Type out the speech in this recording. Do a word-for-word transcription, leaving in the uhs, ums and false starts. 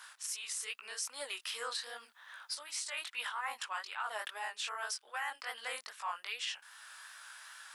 Seasickness nearly killed him, so he stayed behind while the other adventurers went and laid the foundation.